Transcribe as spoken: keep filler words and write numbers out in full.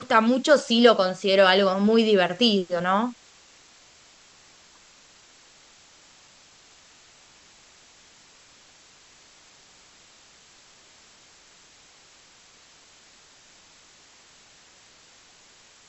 gusta mucho, sí lo considero algo muy divertido, ¿no?